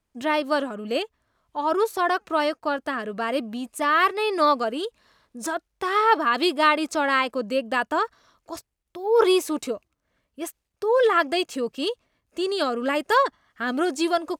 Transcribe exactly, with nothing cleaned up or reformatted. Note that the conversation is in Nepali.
ड्राइभरहरूले अरू सडक प्रयोगकर्ताहरूबारे विचार नै नगरी जथाभावी गाडी चढाएको देख्दा त कस्तो रिस उठ्यो। यस्तो लाग्दै थियो कि तिनीहरूलाई त हाम्रो जीवनको